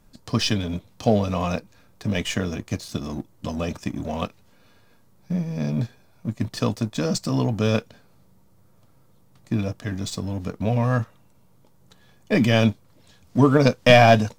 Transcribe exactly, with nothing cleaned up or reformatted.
pushing and pulling on it to make sure that it gets to the, the length that you want. And we can tilt it just a little bit, get it up here just a little bit more. And again, we're going to add